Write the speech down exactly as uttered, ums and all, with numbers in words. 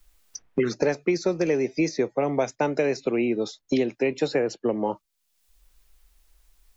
Los tres pisos del edificio fueron bastante destruidos y el techo se desplomó.